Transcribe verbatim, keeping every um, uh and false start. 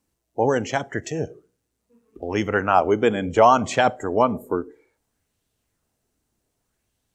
Well, we're in chapter two. Believe it or not, we've been in John chapter one for